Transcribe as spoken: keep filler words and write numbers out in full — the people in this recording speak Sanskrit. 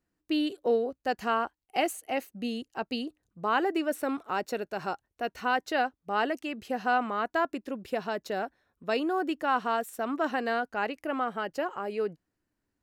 पी.ओ. तथा एस्.एऴ्.बी. अपि बालदिवसम् आचरतः, तथा च बालकेभ्यः मातापितृभ्यः च वैनोदिकाः संवहन कार्यक्रमाः च आयोज्।